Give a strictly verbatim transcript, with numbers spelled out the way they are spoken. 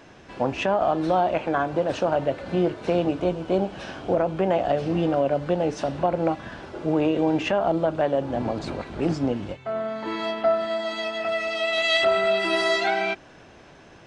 وان شاء الله احنا عندنا شهداء كتير تاني تاني تاني، وربنا يقوينا وربنا يصبرنا، وان شاء الله بلدنا منصور باذن الله.